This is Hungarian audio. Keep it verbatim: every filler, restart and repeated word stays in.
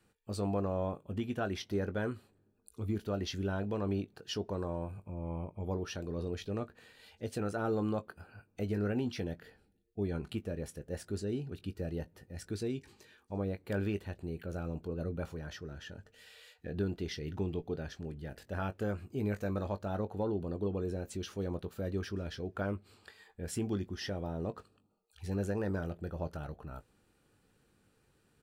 Azonban a, a digitális térben, a virtuális világban, amit sokan a, a, a valósággal azonosítanak, egyszerűen az államnak egyenlőre nincsenek olyan kiterjesztett eszközei, vagy kiterjedt eszközei, amelyekkel védhetnék az állampolgárok befolyásolását, döntéseit, gondolkodásmódját. Tehát én értelemben a határok valóban a globalizációs folyamatok felgyorsulása okán szimbolikussá válnak, hiszen ezek nem állnak meg a határoknál.